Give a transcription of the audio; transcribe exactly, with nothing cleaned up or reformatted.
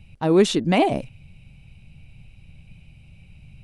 I wish it may.